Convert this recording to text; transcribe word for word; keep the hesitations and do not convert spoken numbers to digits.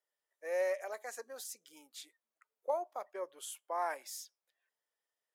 É, ela quer saber o seguinte: qual o papel dos pais